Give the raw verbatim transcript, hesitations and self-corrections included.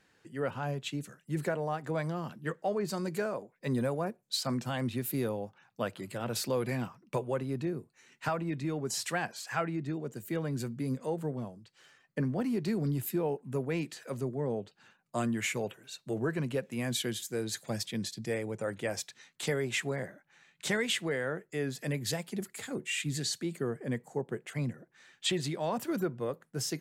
You're a high achiever. You've got a lot going on. You're always on the go. And you know what? Sometimes you feel like you got to slow down. But what do you do? How do you deal with stress? How do you deal with the feelings of being overwhelmed? And what do you do when you feel the weight of the world on your shoulders? Well, we're going to get the answers to those questions today with our guest, Kari Schwer. Kari Schwer is an executive coach. She's a speaker and a corporate trainer. She's the author of the book, The